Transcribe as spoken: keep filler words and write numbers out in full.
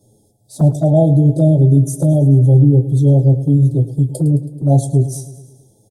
Son travail d'auteur et d'éditeur lui valut à plusieurs reprises le prix Kurt Laßwitz.